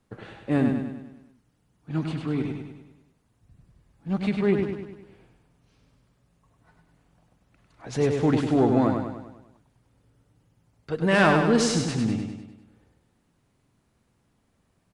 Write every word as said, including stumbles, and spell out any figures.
And we don't keep reading. We don't keep reading. Isaiah forty-four, one. But now listen to me.